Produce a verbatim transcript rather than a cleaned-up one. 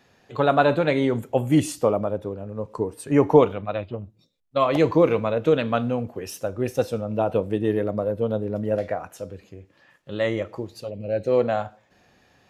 Con la maratona che io v ho visto la maratona, non ho corso. Io corro maraton no, io corro maratone, ma non questa. Questa sono andato a vedere la maratona della mia ragazza, perché lei ha corso la maratona